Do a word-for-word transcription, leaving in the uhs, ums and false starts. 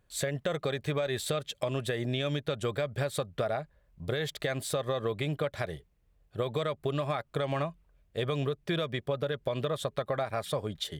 Centre କରିଥିବା research ଅନୁଯାୟୀ ନିୟମିତ ଯୋଗାଭ୍ୟାସ ଦ୍ୱାରା ବ୍ରେଷ୍ଟ କ୍ୟାନ୍ସରର ରୋଗୀଙ୍କଠାରେ ରୋଗର ପୁନଃଆକ୍ରମଣ ଏବଂ ମୃତ୍ୟୁର ବିପଦରେ ପନ୍ଦର ଶତକଡ଼ା ହ୍ରାସ ହୋଇଛି ।